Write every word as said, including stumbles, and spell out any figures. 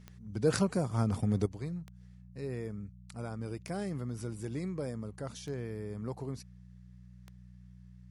בדרך כלל ככה אנחנו מדברים אה, על האמריקאים ומזלזלים בהם על כך שהם לא קוראים